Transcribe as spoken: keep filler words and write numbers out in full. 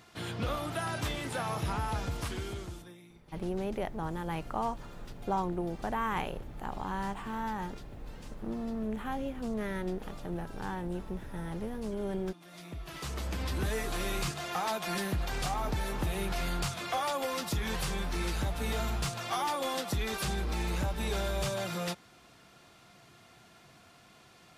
ที่ไม่เดือดร้อนอะไรก็ลองดูก็ได้แต่ว่าถ้าถ้าที่ทำงานอาจจะแบบว่ามีปัญหาเรื่องเงิน